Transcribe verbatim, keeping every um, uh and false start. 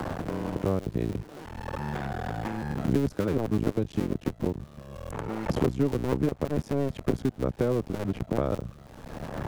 Tá, entendi. Viu, isso que é legal do jogo antigo, tipo, se fosse jogo novo ia aparecer, tipo, escrito na tela, tá ligado? Tipo, ah,